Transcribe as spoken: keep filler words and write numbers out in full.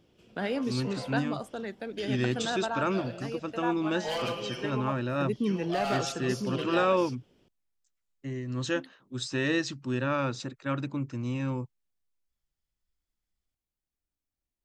ما هي مش Momento مش فاهمة mío. أصلًا هي بتعمل إيه، Y هي de فاكرة hecho إن أنا estoy بالعب أو esperando, إن creo هي que faltan بتلعب unos وأنا meses para que saque زي la nueva ما velada. خدتني من اللعبة أو Este, شدتني por من otro اللعبة. lado, eh, no sé, usted si pudiera ser creador de contenido,